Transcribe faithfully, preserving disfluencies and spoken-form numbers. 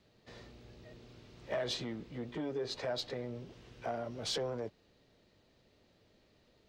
As you, you do this testing, um, assuming that